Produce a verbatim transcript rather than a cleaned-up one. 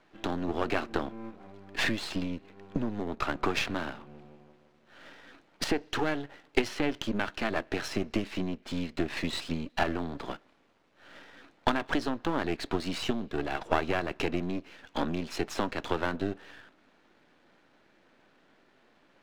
en nous regardant. Fuseli nous montre un cauchemar. Cette toile est celle qui marqua la percée définitive de Fuseli à Londres. En la présentant à l'exposition de la Royal Academy en mille sept cent quatre-vingt-deux,